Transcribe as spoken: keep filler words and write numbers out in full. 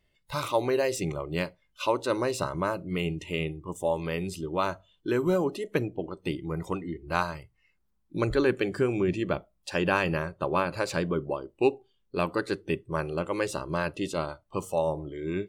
ถ้าเขาไม่ได้สิ่งเหล่านี้เขาจะไม่สามารถ maintain performance หรือว่า level ที่เป็นปกติเหมือนคนอื่นได้มันก็เลยเป็นเครื่องมือที่แบบใช้ได้นะแต่ว่าถ้าใช้บ่อยๆปุ๊บเราก็จะติดมันแล้วก็ไม่สามารถที่จะ perform หรือ